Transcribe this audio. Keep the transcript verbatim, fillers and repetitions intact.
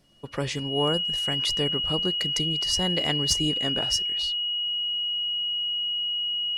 The Franco-Prussian War, the French Third Republic continued to send and receive ambassadors.